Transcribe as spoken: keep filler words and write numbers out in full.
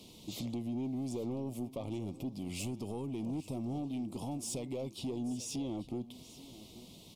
Vous le devinez, nous allons vous parler un peu de jeux de rôle et notamment d'une grande saga qui a initié un peu